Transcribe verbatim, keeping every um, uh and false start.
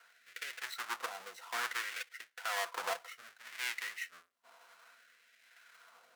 The purpose of the dam is hydroelectric power production and irrigation.